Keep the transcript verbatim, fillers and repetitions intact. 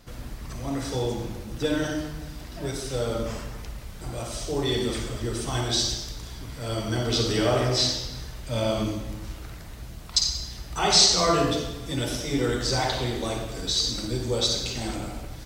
A wonderful dinner with uh, about forty of, of your finest uh, members of the audience. Um, I started in a theater exactly like this in the Midwest of Canada.